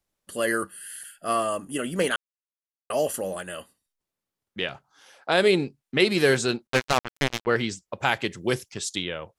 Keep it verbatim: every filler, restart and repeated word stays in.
player. Um, you know, you may not all for all I know. Yeah. I mean, maybe there's an opportunity where he's a package with Castillo